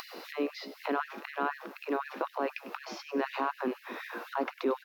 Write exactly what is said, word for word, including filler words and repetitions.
things, and I, and I, you know, I felt like by seeing that happen, I could deal with